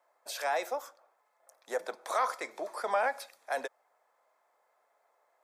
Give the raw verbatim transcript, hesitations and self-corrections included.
Schrijver, je hebt een prachtig boek gemaakt en de